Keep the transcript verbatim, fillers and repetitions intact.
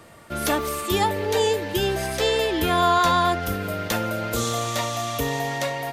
совсем не